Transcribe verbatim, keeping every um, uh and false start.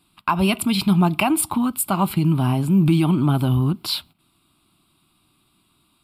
Aber jetzt möchte ich noch mal ganz kurz darauf hinweisen, Beyond Motherhood